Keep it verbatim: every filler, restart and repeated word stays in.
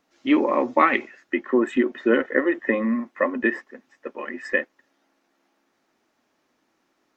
"You are wise because you observe everything from a distance," the boy said.